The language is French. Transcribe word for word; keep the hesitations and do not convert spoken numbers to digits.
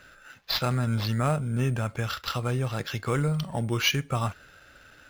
Sam Nzima naît d'un père travailleur agricole embauché par un